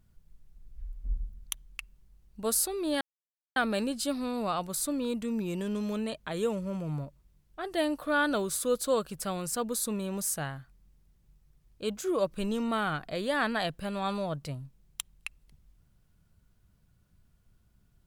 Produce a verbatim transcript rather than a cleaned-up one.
Bosome a m'ani gye ho wɔ abosome dumienu no mu ne ayɛnhummɔmmɔ. Adɛn koraa na osuo tɔ okita wo nsa bosome mu saa? Eduru ɔpanim a ɛyɛ a na ɛpɛ no ano ɔden.